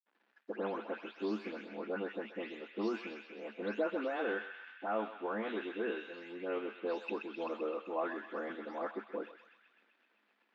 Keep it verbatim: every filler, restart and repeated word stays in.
but they don't want to touch the solution anymore. Then they think changing the solution is the answer. And it doesn't matter how branded it is. I mean, we know that Salesforce is one of the largest brands in the marketplace.